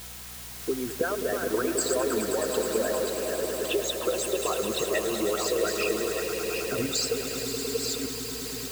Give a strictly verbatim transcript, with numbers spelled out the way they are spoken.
When you found that great song you want to play, just press the button to enter your selection. You sing.